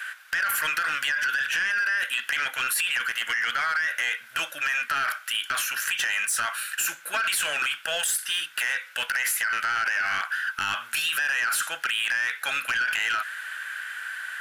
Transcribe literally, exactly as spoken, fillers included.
Per affrontare un viaggio del genere, il primo consiglio che ti voglio dare è documentarti a sufficienza su quali sono i posti che potresti andare a, a vivere e a scoprire con quella che è la